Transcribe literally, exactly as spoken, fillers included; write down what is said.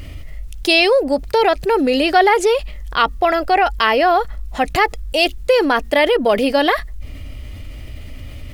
କେଉଁ ଗୁପ୍ତରତ୍ନ ମିଳିଗଲା ଯେ ଆପଣଙ୍କର ଆୟ ହଠାତ୍ ଏତେ ମାତ୍ରାରେ ବଢ଼ିଗଲା?